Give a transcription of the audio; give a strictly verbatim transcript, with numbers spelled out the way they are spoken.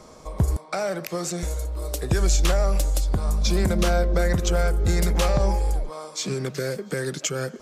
I had a pussy, and give it Chanel. She in the back, back of the trap, eating it raw. She in the back, back of the trap.